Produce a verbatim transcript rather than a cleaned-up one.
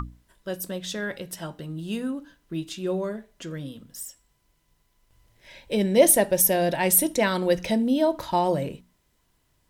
Let's make sure it's helping you reach your dreams. In this episode, I sit down with Camille Cawley.